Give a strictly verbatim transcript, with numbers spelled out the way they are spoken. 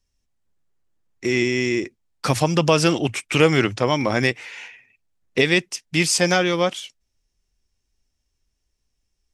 Ee, Kafamda bazen oturtturamıyorum, tamam mı? Hani evet, bir senaryo var.